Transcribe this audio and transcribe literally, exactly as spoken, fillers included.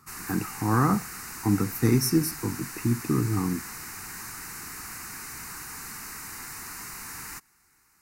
and horror on the faces of the people around.